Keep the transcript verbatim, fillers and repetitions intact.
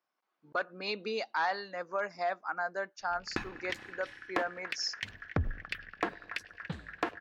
But maybe I'll never have another chance to get to the pyramids.